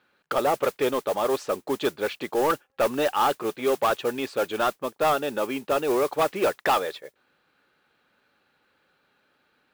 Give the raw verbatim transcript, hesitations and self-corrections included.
કલા પ્રત્યેનો તમારો સંકુચિત દ્રષ્ટિકોણ તમને આ કૃતિઓ પાછળની સર્જનાત્મકતા અને નવીનતાને ઓળખવાથી અટકાવે છે.